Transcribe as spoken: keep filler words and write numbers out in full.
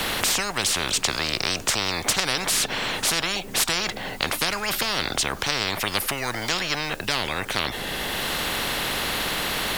services to the eighteen tenants. City, state, and federal funds are paying for the four million dollars comp.